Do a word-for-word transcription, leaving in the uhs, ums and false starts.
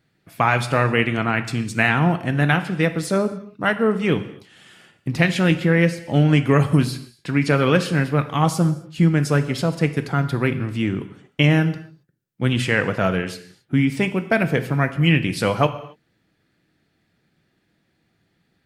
five-star rating on iTunes now, and then after the episode, write a review. Intentionally Curious only grows to reach other listeners when awesome humans like yourself take the time to rate and review, and when you share it with others who you think would benefit from our community. So help